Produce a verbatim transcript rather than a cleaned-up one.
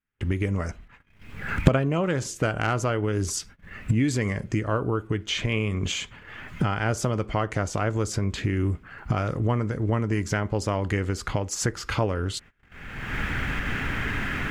to begin with. But I noticed that as I was using it, the artwork would change. Uh, as some of the podcasts I've listened to, uh, one of the one of the examples I'll give is called Six Colors.